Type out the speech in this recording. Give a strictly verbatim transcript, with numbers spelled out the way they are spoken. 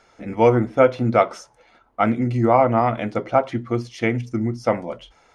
involving thirteen ducks, an iguana and a platypus changed the mood somewhat.